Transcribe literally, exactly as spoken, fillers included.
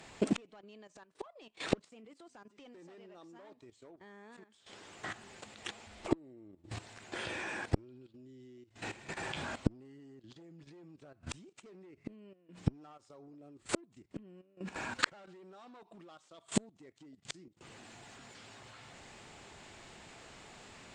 Teto anina zany foany ohatr'izay indray zao zany tena tenenina aminao de zao ny ny lemlemdrady teny nazahoana ny fody ka le namako lasa fody ankehitriny